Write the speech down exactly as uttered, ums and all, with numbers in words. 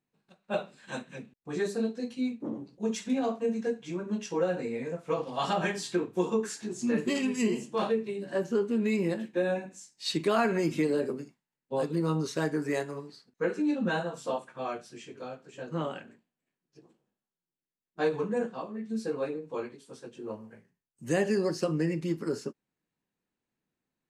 मुझे ऐसा लगता है कि कुछ भी आपने अभी तक जीवन में छोड़ा नहीं है, from arts to books to studies politics. ऐसा तो नहीं है, शिकार नहीं खेला कभी। I think on the side of the animals. But I think you're a man of soft heart, so शिकार तो शायद। हाँ। I wonder how did you survive in politics for such a long time? That is what some many people are.